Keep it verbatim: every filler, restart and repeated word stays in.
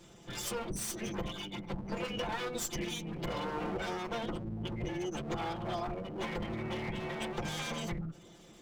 Front Street, going down the street, go around and in my heart.